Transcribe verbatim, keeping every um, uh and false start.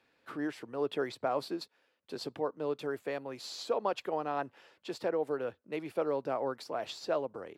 Careers for Military Spouses to support military families. So much going on. Just head over to Navy Federal dot org slash celebrate.